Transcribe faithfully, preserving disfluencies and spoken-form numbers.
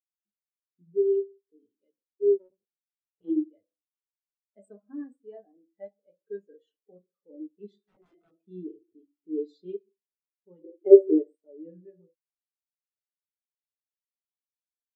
vétséget, óéget. Ez a ház jelenthet egy közös otthon Istennek a kiépítését, hogy ez lesz a jövő,